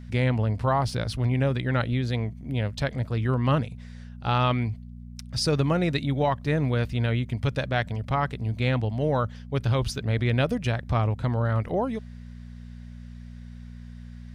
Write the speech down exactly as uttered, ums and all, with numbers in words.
gambling process when you know that you're not using, you know, technically your money. Um, So the money that you walked in with, you know, you can put that back in your pocket and you gamble more with the hopes that maybe another jackpot will come around, or you'll